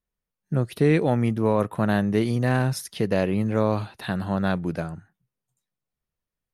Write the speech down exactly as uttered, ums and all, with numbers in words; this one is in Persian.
نکته امیدوار کننده این است که در این راه تنها نبودم.